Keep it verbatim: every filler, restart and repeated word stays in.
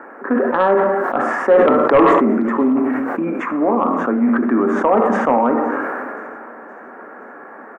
Could add a set of ghosting between each one, so you could do a side to side